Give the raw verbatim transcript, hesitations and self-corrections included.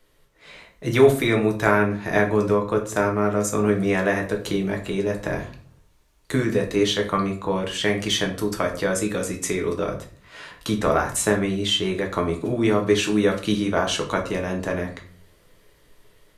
Egy jó film után elgondolkodtál már azon, hogy milyen lehet a kémek élete? Küldetések, amikor senki sem tudhatja az igazi célodat. Kitalált személyiségek, amik újabb és újabb kihívásokat jelentenek.